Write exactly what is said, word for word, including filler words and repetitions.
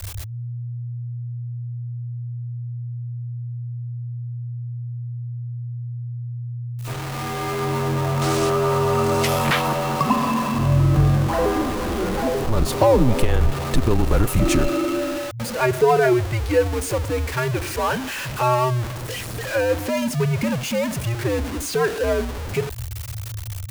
All we can to build a better future. I thought I would begin with something kind of fun. Um, uh, things, when you get a chance, if you could start, uh, get